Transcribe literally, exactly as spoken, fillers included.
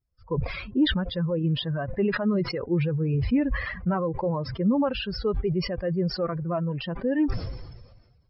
І шмат чаго іншага. Тэлефануйце ў жывы эфір на вулкомаўскі нумар шестьсот пятьдесят один сорок два ноль четыре.